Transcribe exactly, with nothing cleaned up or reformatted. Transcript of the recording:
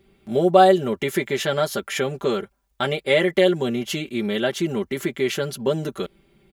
Mobile नोटिफिकेशनां सक्षम कर आनी ऍरटेल मनी चीं ईमेलाचीं नोटीफिकेशन्स बंद कर.